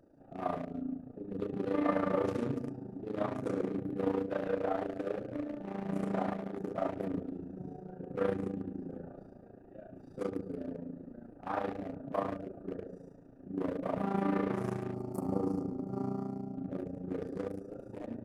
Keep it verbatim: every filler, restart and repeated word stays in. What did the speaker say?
Um, and then we do our emotions, you know, so that we feel better about each other. It's about, it's about him very yeah. So that I have bonded with Chris, you have bonded with Chris, most of you know Chris,